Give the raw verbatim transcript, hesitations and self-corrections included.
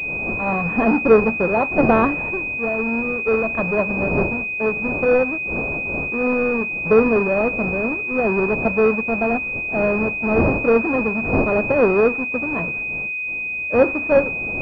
A, a empresa foi lá para baixo, e aí ele acabou arrumando outro emprego, e bem melhor também, e aí ele acabou indo trabalhar é, na outra empresa, mas a gente fala até hoje e tudo mais. Esse foi